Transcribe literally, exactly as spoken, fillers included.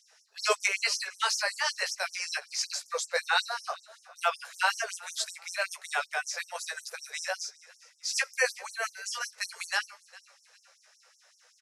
lo que es el más allá de esta vida, quizás prosperada, trabajada, lo que usted quiera, lo que alcancemos en nuestras vidas. Siempre es bueno no determinar